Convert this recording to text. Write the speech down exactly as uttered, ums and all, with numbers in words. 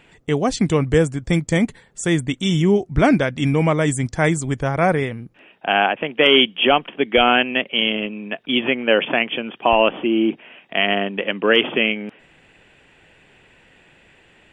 A Washington-based think tank says the E U blundered in normalizing ties with Harare. Uh, I think they jumped the gun in easing their sanctions policy and embracing